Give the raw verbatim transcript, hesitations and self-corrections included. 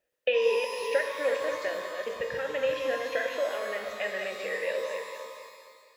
A structural system is the combination of structural elements and their materials.